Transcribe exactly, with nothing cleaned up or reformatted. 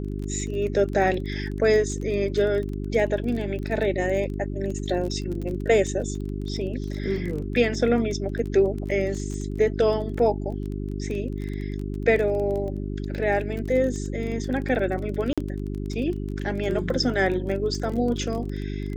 Sí, total. Pues eh, yo ya terminé mi carrera de administración de empresas, ¿sí? Ujú. Pienso lo mismo que tú, es de todo un poco, ¿sí? Pero realmente es, es una carrera muy bonita, ¿sí? A mí en lo Ujú. personal me gusta mucho,